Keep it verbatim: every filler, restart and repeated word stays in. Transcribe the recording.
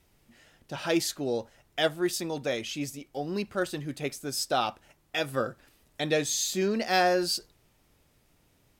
to high school every single day. She's the only person who takes this stop ever. And as soon as